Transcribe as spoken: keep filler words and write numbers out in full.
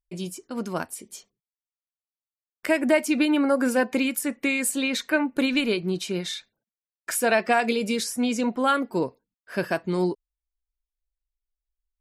ходить в двадцать. Когда тебе немного за тридцать, ты слишком привередничаешь. К сорока, глядишь, снизим планку, хохотнул